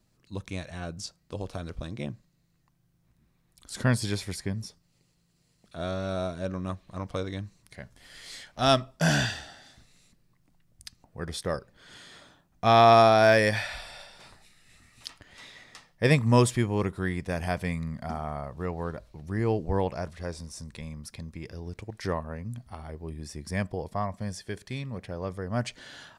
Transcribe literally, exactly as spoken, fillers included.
looking at ads the whole time they're playing game. Is currency just for skins? Uh, I don't know. I don't play the game. Okay. Um, where to start? I. Uh, I think most people would agree that having uh, real world real world advertisements in games can be a little jarring. I will use the example of Final Fantasy fifteen, which I love very much.